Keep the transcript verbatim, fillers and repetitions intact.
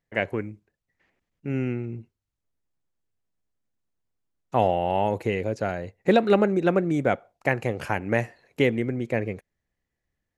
กับคุณอืมอ๋อโอเคเข้าใจเฮ้ยแล้วแล้วมันมีแล้วมันมีแบบการแข่งขันไหมเกมนี้มันมีการแข่งขัน